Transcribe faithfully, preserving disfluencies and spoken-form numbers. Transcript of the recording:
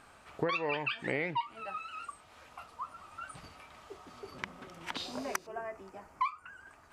Cuervo, ven. Venga. Venga, con la gatilla.